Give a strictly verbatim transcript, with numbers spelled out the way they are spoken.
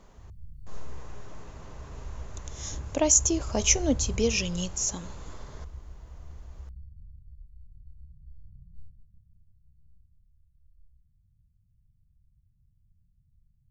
прости хочу на тебе жениться